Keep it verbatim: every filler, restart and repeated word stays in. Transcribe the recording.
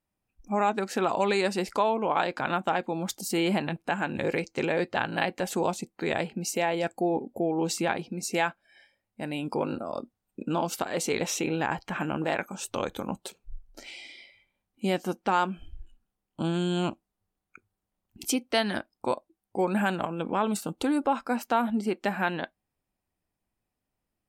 Horatiuksella oli jo siis kouluaikana taipumusta siihen, että hän yritti löytää näitä suosittuja ihmisiä ja kuuluisia ihmisiä ja niin kuin nousta esille sillä, että hän on verkostoitunut. Ja tota, mm, sitten kun hän on valmistunut Tylypahkasta, niin sitten hän